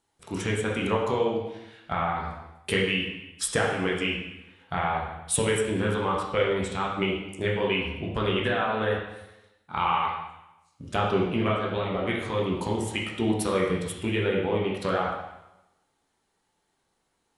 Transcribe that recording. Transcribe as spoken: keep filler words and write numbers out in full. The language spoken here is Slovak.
ku šesťdesiatym rokov, a kedy vzťahy medzi a Sovietským zväzom a Spojenými štátmi neboli úplne ideálne a táto invázia bola iba vyvrcholením konfliktu celej tejto studenej vojny, ktorá